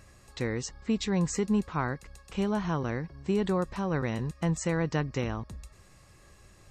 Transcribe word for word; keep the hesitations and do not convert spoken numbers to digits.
featuring Sydney Park, Kayla Heller, Theodore Pellerin, and Sarah Dugdale.